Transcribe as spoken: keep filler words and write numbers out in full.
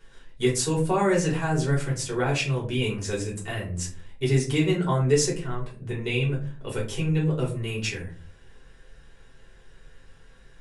Yet so far as it has reference to rational beings as its ends, it is given on this account the name of a kingdom of nature.